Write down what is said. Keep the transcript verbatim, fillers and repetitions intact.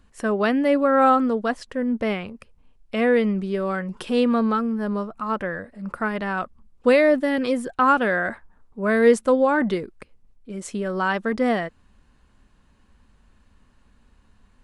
So when they were on the western bank, Arinbjorn came among them of Otter, and cried out, "Where then is Otter? Where is the Warduke? Is he alive or dead?"